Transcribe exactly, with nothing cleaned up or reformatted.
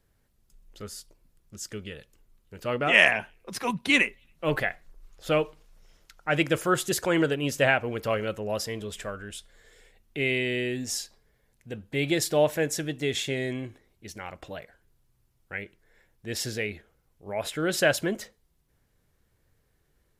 So let's, let's go get it. You want to talk about yeah, it? Yeah, let's go get it. Okay. So I think the first disclaimer that needs to happen when talking about the Los Angeles Chargers is the biggest offensive addition is not a player, right? This is a roster assessment.